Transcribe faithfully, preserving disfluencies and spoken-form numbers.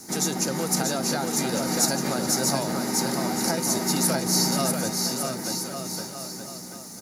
就是全部材料下去了，成团之后，开始计算十二分，十二分。